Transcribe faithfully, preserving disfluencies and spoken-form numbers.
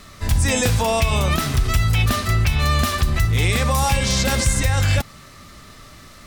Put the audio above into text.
Телефон и больше всех